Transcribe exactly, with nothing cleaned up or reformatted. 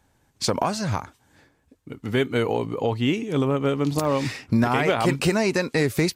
som også har. Hvem? Orgie, eller hvad, hvem snakker du om? Nej, kende, kender I den uh, Facebook